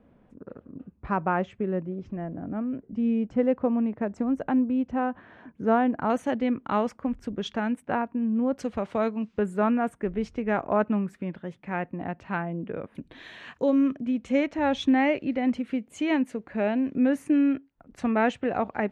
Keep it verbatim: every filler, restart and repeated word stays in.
paar Beispiele, die ich nenne. Ne? Die Telekommunikationsanbieter sollen außerdem Auskunft zu Bestandsdaten nur zur Verfolgung besonders gewichtiger Ordnungswidrigkeiten erteilen dürfen. Um die Täter schnell identifizieren zu können, müssen zum Beispiel auch I